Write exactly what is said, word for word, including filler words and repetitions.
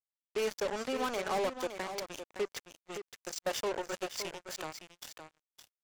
He is the only one in all of Japan to be equipped with the special overhead seating style.